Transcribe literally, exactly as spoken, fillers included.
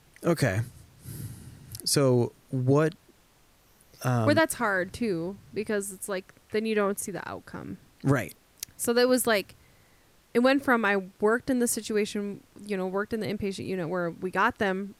Okay. So what... Um, or that's hard, too, because it's like, then you don't see the outcome. Right. So that was like, it went from I worked in the situation, you know, worked in the inpatient unit where we got them